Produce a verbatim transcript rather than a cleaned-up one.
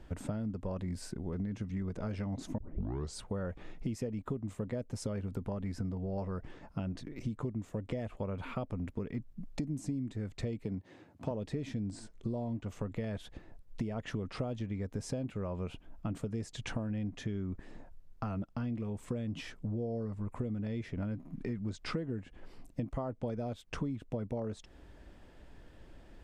had found the bodies. An interview with Agence France, where he said he couldn't forget the sight of the bodies in the water, and he couldn't forget what had happened. But it didn't seem to have taken politicians long to forget the actual tragedy at the centre of it, and for this to turn into an Anglo-French war of recrimination. And it, it was triggered in part by that tweet by Boris